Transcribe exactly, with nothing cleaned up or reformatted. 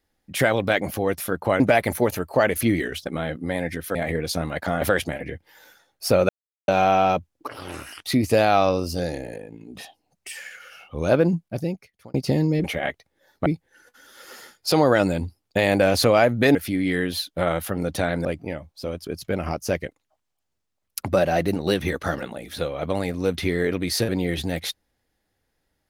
traveled back and forth for quite back and forth for quite a few years that my manager first got here to sign my contract, first manager. So that, uh, two thousand eleven, I think, twenty ten, maybe tracked somewhere around then. And uh, so I've been a few years uh, from the time, like, you know, so it's it's been a hot second. But I didn't live here permanently. So I've only lived here. It'll be seven years next